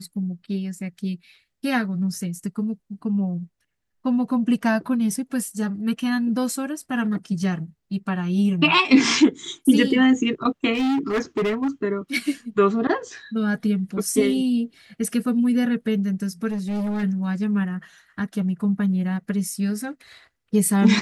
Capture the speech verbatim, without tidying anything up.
como que, o sea, ¿qué, qué hago? No sé, estoy como, como, como complicada con eso y pues ya me quedan dos horas para maquillarme y para ¿Qué? irme. Y yo te iba Sí, a decir, ok, respiremos, pero ¿dos horas? no da tiempo. Ok, Sí, es que fue muy de repente, entonces por eso yo digo, bueno, voy a llamar a, aquí a mi compañera preciosa que sabe